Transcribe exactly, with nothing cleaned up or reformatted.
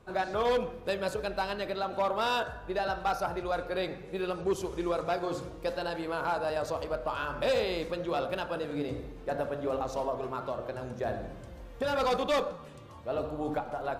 gandum, tapi masukkan tangannya ke dalam korma, di dalam basah, di luar kering, di dalam busuk, di luar bagus. Kata Nabi, mahadha ya sahibat ta'am. Hei penjual, kenapa nih begini? Kata penjual, asobahul mator, kena hujan. Kenapa kau tutup? Kalau ku buka tak laku.